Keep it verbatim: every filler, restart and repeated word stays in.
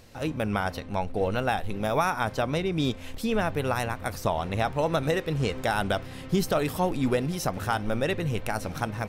เอ้ยมันมาจากมองโกนั่นแหละถึงแม้ว่าอาจจะไม่ได้มีที่มาเป็นลายลักษณ์อักษรนะครับเพราะว่ามันไม่ได้เป็นเหตุการณ์แบบ historical event ที่สำคัญมันไม่ได้เป็นเหตุการณ์สำคัญทาง